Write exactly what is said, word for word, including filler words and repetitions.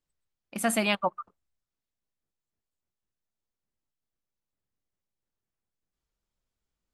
Esas serían como...